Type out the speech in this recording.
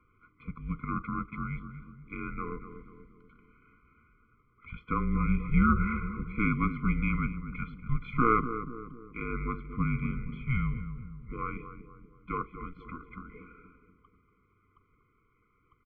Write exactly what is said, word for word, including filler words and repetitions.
take a look at our directory, and uh, just download it here. Okay, let's rename it just Bootstrap, and let's put it into my documents directory.